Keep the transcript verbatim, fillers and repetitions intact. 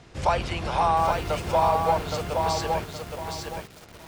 Fighting hard in the far waters of the Pacific.